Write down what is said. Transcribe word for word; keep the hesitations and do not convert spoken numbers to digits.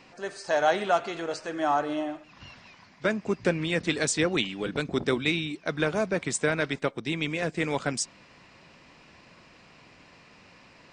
सहराई इलाके जो रास्ते में आ रहे हैं। بنك التنمية الآسيوي والبنك الدولي أبلغا باكستان بتقديم مئة وخمسين